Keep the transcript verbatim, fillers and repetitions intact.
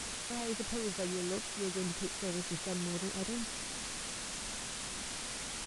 I suppose by your luck you're going to take service with some model Adam.